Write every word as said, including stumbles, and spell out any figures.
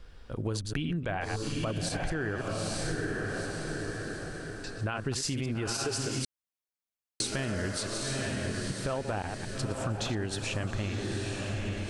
was beaten back by the superior, not receiving the assistance. Spaniards fell back to the frontiers of Champagne.